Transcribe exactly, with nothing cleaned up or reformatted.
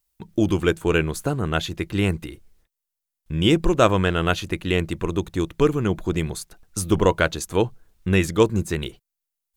Удовлетвореността на нашите клиенти. Ние продаваме на нашите клиенти продукти от първа необходимост, с добро качество, на изгодни цени.